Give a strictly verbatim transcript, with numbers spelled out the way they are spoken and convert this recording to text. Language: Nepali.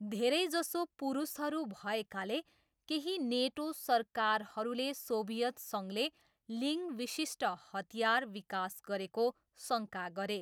धेरैजसो पुरुषहरू भएकाले, केही नेटो सरकारहरूले सोभियत सङ्घले लिङ विशिष्ट हतियार विकास गरेको शङ्का गरे।